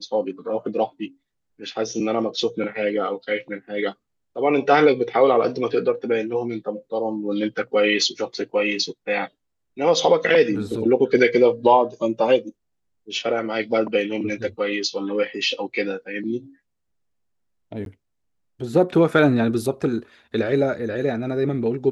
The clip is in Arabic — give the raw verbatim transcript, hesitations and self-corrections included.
اصحابي، كنت واخد راحتي، مش حاسس ان انا مكسوف من حاجه او خايف من حاجه. طبعا انت اهلك بتحاول على قد ما تقدر تبين لهم انت محترم وان انت كويس وشخص كويس وبتاع. انما اصحابك عادي، انتوا بالظبط. كلكم كده كده في بعض، فانت عادي مش فارق معاك بقى تبين لهم ان انت بالظبط. كويس ولا وحش او كده، فاهمني؟ ايوه بالظبط، هو فعلا يعني بالظبط ال- العيله العيله يعني انا دايما بقول